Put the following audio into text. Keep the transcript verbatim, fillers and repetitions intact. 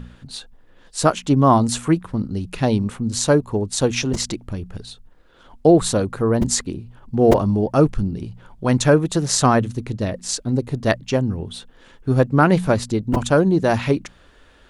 Such demands frequently came from the so-called socialistic papers. Also, Kerensky, more and more openly, went over to the side of the cadets and the cadet generals, who had manifested not only their hatred